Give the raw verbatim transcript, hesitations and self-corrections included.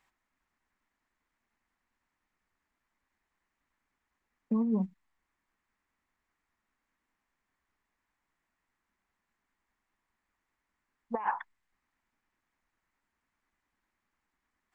Ừ. Dạ.